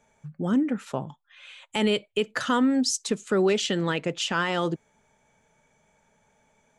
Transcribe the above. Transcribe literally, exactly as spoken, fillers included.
wonderful. And it, it comes to fruition like a child